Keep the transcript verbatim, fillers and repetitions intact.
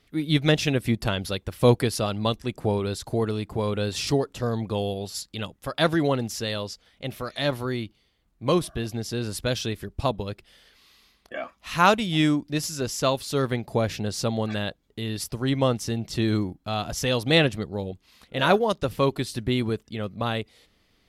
You've mentioned a few times, like the focus on monthly quotas, quarterly quotas, short-term goals, you know, for everyone in sales and for every, most businesses, especially if you're public. Yeah. How do you, this is a self-serving question as someone that is three months into uh, a sales management role, and I want the focus to be with, you know, my